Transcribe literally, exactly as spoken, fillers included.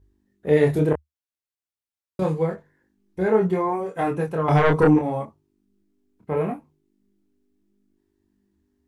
Eh, estoy trabajando en software, pero yo antes trabajaba como, ¿perdona?